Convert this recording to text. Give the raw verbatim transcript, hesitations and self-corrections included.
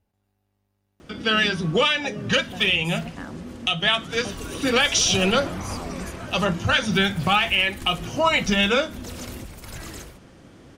There is one good thing about this selection of a president by an appointed